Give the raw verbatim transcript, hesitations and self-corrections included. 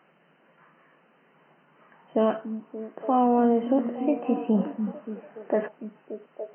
Ça, pour avoir les choses, c'est ici. Parce que